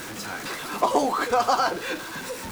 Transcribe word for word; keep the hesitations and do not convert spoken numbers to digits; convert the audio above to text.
Inside. Oh God!